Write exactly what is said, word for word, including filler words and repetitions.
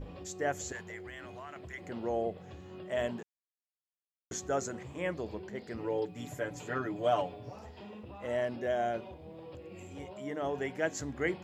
Steph said they ran a lot of pick and roll, and doesn't handle the pick and roll defense very well. And, uh, y- you know, they got some great